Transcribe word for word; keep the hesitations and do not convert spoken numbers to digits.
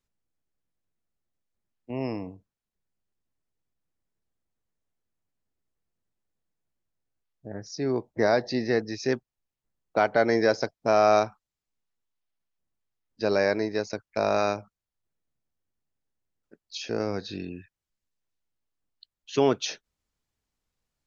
हम्म। ऐसी वो क्या चीज है जिसे काटा नहीं जा सकता, जलाया नहीं जा सकता? अच्छा जी। सोच।